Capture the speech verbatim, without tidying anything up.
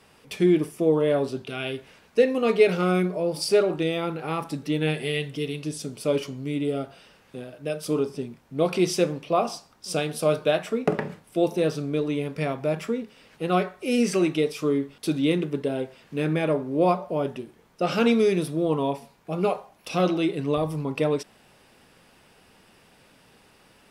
two to four hours a day. Then when I get home, I'll settle down after dinner and get into some social media, uh, that sort of thing. Nokia seven Plus, same size battery, four thousand milliamp hour battery, and I easily get through to the end of the day no matter what I do. The honeymoon is worn off. I'm not totally in love with my Galaxy